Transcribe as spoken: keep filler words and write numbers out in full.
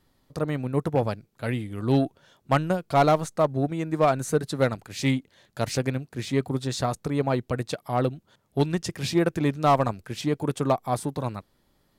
മാത്രമേ മുന്നോട്ടു പോവാൻ കഴിയുകയുള്ളൂ. മണ്ണ്, കാലാവസ്ഥ, ഭൂമി എന്നിവ അനുസരിച്ച് വേണം കൃഷി. കർഷകനും കൃഷിയെക്കുറിച്ച് ശാസ്ത്രീയമായി പഠിച്ച ആളും ഒന്നിച്ച് കൃഷിയിടത്തിലിരുന്നാവണം കൃഷിയെക്കുറിച്ചുള്ള ആസൂത്രണം